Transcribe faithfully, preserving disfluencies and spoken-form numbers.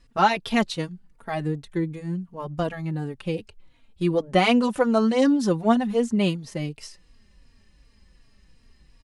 "If I catch him," cried the dragoon, while buttering another cake, "he will dangle from the limbs of one of his namesakes."